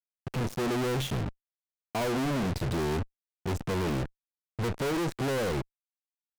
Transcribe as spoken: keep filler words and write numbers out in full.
consideration. All we need to do is believe. The third is glory.